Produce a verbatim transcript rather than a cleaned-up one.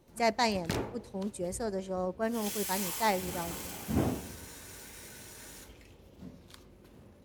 在扮演不同角色的时候，观众会把你带入到里面。